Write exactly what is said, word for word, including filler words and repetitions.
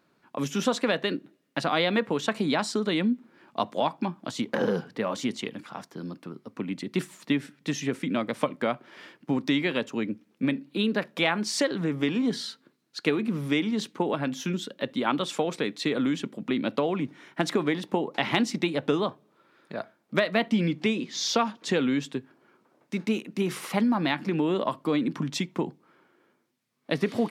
Og hvis du så skal være den, altså, og jeg er med på, så kan jeg sidde derhjemme og brokke mig og sige, øh, det er også irriterende kraftedeme, du ved, og politik. Det, det, det synes jeg er fint nok, at folk gør. Bodega-retorikken. Men en, der gerne selv vil vælges, skal jo ikke vælges på, at han synes, at de andres forslag til at løse problemer er dårlige. Han skal jo vælges på, at hans idé er bedre. Ja. Hvad, hvad er din idé så til at løse det? Det, det, det er fandme en mærkelig måde at gå ind i politik på. Altså, det